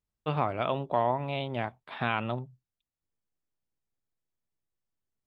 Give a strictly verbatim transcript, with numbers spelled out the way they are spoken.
Tôi hỏi là ông có nghe nhạc Hàn không?